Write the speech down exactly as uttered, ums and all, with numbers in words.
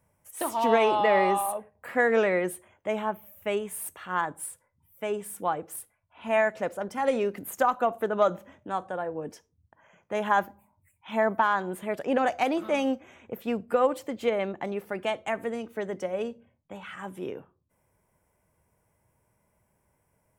Stop. Straighteners, curlers. They have face pads, face wipes, hair clips. I'm telling you, you can stock up for the month. Not that I would. They have hair bands, hair, you know, like anything. If you go to the gym and you forget everything for the day, they have you.